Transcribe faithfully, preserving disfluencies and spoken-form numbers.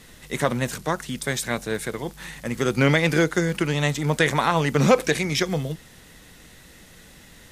Ik had hem net gepakt, hier twee straten verderop. En ik wil het nummer indrukken toen er ineens iemand tegen me aanliep. En hup, daar ging hij zo mijn mond.